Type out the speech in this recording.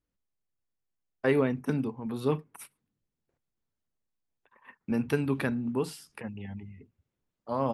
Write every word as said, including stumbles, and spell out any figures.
ايوه نينتندو بالظبط. نينتندو كان بص كان يعني اه